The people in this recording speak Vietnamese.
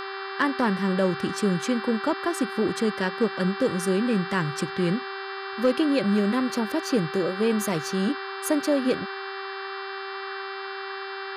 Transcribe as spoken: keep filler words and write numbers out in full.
An toàn hàng đầu thị trường chuyên cung cấp các dịch vụ chơi cá cược ấn tượng dưới nền tảng trực tuyến. Với kinh nghiệm nhiều năm trong phát triển tựa game giải trí, sân chơi hiện